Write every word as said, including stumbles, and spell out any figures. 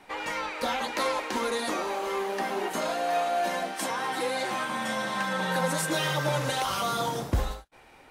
Gotta go put it over, yeah, 'cause it's now or never.